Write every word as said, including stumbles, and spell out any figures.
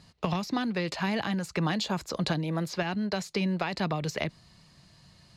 Rossmann will Teil eines Gemeinschaftsunternehmens werden, das den Weiterbau des Elb